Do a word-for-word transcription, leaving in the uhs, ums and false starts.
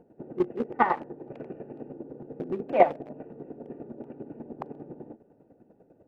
It is hot. Be careful.